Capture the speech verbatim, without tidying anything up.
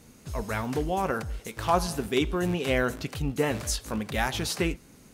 Around the water, it causes the vapor in the air to condense from a gaseous state